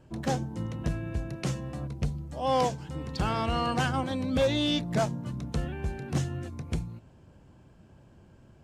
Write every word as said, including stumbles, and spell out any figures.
Cut. Oh, and turn around and make up.